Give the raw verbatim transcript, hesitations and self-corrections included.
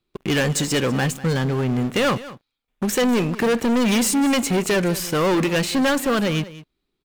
이런 주제로 말씀을 나누고 있는데요. 목사님, 그렇다면 예수님의 제자로서 우리가 신앙생활을